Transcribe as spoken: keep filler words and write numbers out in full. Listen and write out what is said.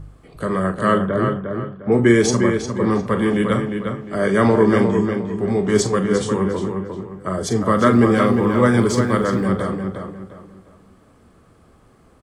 kana kal dal mo be sabat ko non padili da yamaro men ko mo be sabat ya so ko simpa dal men ya ko wanya da simpa dal men dal